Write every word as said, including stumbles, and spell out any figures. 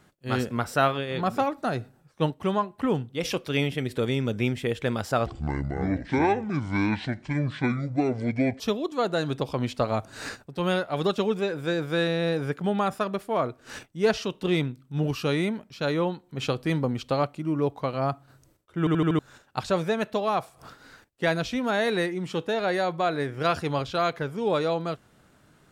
מאסר... מאסר על תנאי. כלומר, כלום. יש שוטרים שמסתובבים עם מדים שיש להם מאסר... יותר מזה, יש שוטרים שהיו בעבודות... שירות ועדיין בתוך המשטרה. זאת אומרת, עבודות שירות זה, זה, זה, זה כמו מאסר בפועל. יש שוטרים מורשעים שהיום משרתים במשטרה כאילו לא קרה כלום. עכשיו זה מטורף. כי האנשים האלה, אם שוטר היה בא לאזרח עם הרשעה כזו, היה אומר...